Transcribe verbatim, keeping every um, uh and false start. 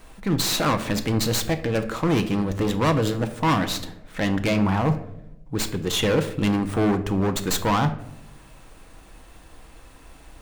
himself has been suspected of colleaguing with these robbers of the forest, friend Gamewell, whispered the sheriff, leaning forward towards the squire.